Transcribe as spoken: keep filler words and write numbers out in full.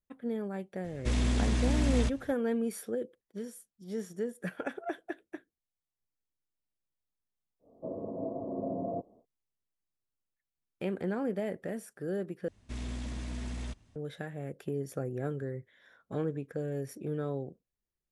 happening like that? Like, dang, you couldn't let me slip just just this. And, and not only that, that's good because I wish I had kids like younger, only because, you know.